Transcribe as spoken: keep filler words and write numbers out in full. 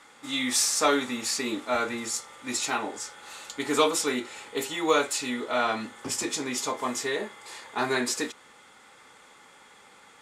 you sow these seam, uh, these these channels, because obviously if you were to um, stitch in these top ones here and then stitch